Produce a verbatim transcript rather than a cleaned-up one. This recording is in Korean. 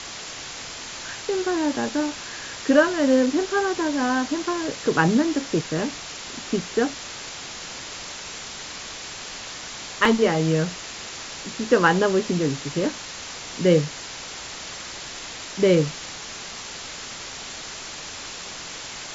펜팔하다가 그러면은 펜팔하다가 펜팔 그 만난 적도 있어요? 직접? 아니 아니요. 직접 만나보신 적 있으세요? 네. 네.